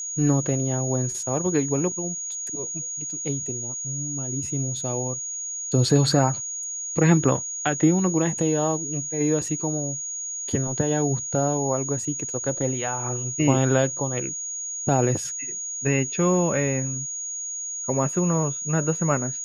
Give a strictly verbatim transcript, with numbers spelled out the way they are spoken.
No tenía buen sabor, porque igual lo probé un poquito, un poquito, y tenía un malísimo sabor. Entonces, o sea, por ejemplo, ¿a ti uno alguna vez te ha llegado un pedido así como que no te haya gustado o algo así que te toca pelear con Sí, el, con el tales? sí. De hecho, en- como hace unos, unas dos semanas,